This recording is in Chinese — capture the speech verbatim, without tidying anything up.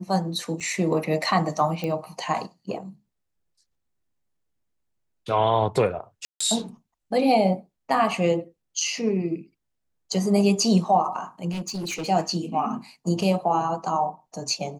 分出去，我觉得看的东西又不太一样。哦，对了，而且大学去就是那些计划吧，你可以计学校的计划，你可以花到的钱